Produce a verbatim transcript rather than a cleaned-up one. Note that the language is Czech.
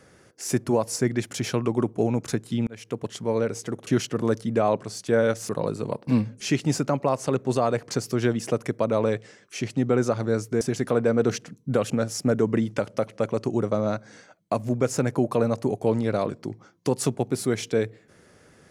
situaci, když přišel do Groupounu předtím, než to potřebovali restruktury čtvrtletí dál prostě realizovat. Hmm. Všichni se tam plácali po zádech, přestože výsledky padaly, všichni byli za hvězdy, si říkali, jdeme do štr- další, jsme dobrý, tak, tak, takhle to urveme a vůbec se nekoukali na tu okolní realitu. To, co popisuješ ty,